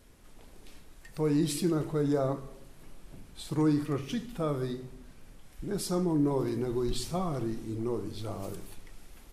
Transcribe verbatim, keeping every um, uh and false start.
To je istina koja struji kroz čitavi, ne samo novi, nego i stari i novi zavet.